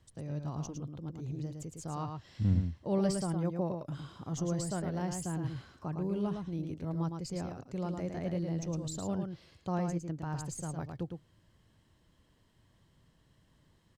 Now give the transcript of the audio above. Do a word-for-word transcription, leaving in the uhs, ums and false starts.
joita asunnottomat ihmiset sit saa mm. ollessaan joko asuessaan eläessään kaduilla, niinkin dramaattisia tilanteita edelleen Suomessa on, tai sitten päästessään vaikka